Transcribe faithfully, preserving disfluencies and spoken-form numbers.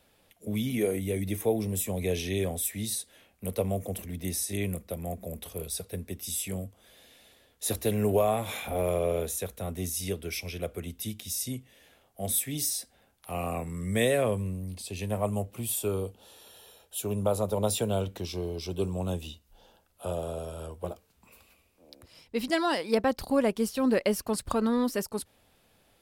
Oui, euh, il y a eu des fois où je me suis engagé en Suisse, notamment contre l'U D C, notamment contre certaines pétitions, certaines lois, euh, certains désirs de changer la politique ici en Suisse. Euh, mais euh, c'est généralement plus euh, sur une base internationale que je, je donne mon avis. Euh, voilà. Mais finalement, il n'y a pas trop la question de est-ce qu'on se prononce, est-ce qu'on se...